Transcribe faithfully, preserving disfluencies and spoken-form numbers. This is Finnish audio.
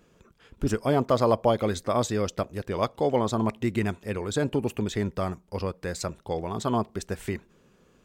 Pysy ajan tasalla paikallisista asioista ja tilaa Kouvolan Sanomat diginä edulliseen tutustumishintaan osoitteessa kouvolansanomat piste fi.